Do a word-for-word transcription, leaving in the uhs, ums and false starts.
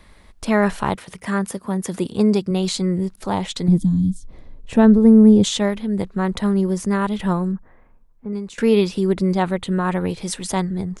Terrified for the consequence of the indignation that flashed in his eyes, tremblingly assured him that Montoni was not at home, and entreated he would endeavour to moderate his resentment.